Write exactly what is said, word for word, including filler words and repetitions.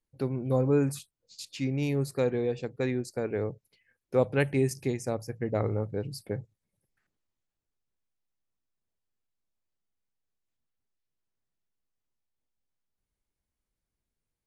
तुम नॉर्मल चीनी यूज कर रहे हो या शक्कर यूज कर रहे हो, तो अपना टेस्ट के हिसाब से फिर डालना फिर उस पे।